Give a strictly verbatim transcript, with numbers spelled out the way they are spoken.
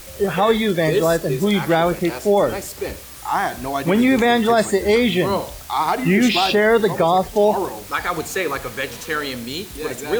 how you evangelize and who you gravitate towards. I had no idea. When you evangelize to Asians, Bro, how do you, you share the gospel? Like I would say, like a vegetarian meat, yeah, but it's exactly. really